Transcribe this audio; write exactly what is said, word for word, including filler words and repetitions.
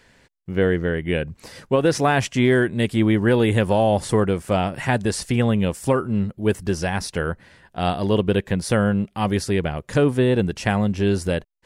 Very, very good. Well, this last year, Nikki, we really have all sort of uh, had this feeling of flirting with disaster, uh, a little bit of concern, obviously, about COVID and the challenges that